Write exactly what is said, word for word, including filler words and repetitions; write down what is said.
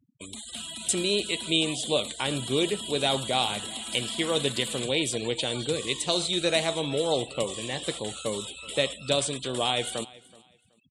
To me, it means, look, I'm good without God, and here are the different ways in which I'm good. It tells you that I have a moral code, an ethical code, that doesn't derive from